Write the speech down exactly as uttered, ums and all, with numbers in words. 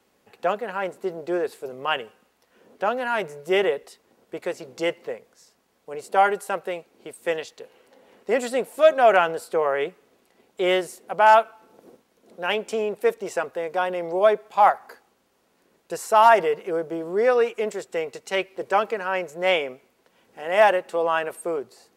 Duncan Hines didn't do this for the money. Duncan Hines did it because he did things. When he started something, he finished it. The interesting footnote on the story is about nineteen fifty something, a guy named Roy Park decided it would be really interesting to take the Duncan Hines name and add it to a line of foods.